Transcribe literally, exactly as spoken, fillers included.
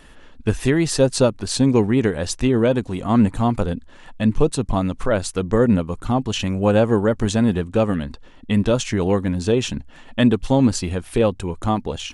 The theory sets up the single reader as theoretically omnicompetent and puts upon the press the burden of accomplishing whatever representative government, industrial organization, and diplomacy have failed to accomplish.